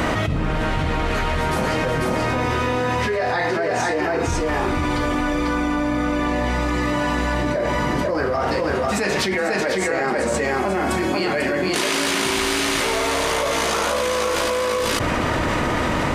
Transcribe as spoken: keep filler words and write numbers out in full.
Trigger activate activate sound. Okay, it's probably right there. Probably right. It says trigger activate trigger activate sound. I don't know, it's a bit weird.